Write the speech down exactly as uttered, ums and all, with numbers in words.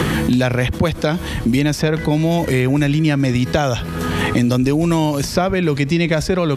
la respuesta viene a ser como eh, una línea meditada, en donde uno sabe lo que tiene que hacer o lo